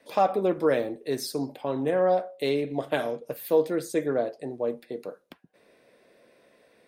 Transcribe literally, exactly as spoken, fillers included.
popular brand is Sampoerna A Mild, a filter cigarette in white paper.